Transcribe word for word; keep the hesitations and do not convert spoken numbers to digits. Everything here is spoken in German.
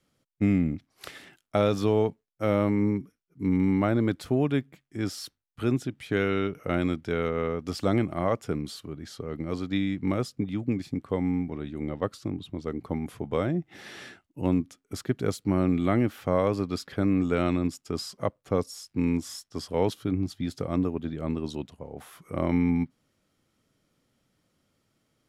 Hm. Also, ähm, meine Methodik ist prinzipiell eine der des langen Atems, würde ich sagen. Also, die meisten Jugendlichen kommen oder jungen Erwachsenen, muss man sagen, kommen vorbei und es gibt erst mal 'ne lange Phase des Kennenlernens, des Abtastens, des Rausfindens, wie ist der andere oder die andere so drauf. Ähm